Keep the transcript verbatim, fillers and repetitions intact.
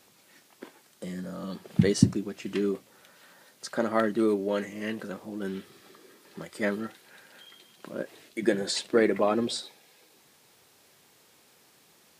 And um, basically what you do, it's kind of hard to do it with one hand because I'm holding my camera, but you're going to spray the bottoms.